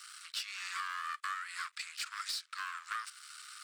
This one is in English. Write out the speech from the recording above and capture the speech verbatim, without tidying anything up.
G A R R E L P H Y, cigar rough.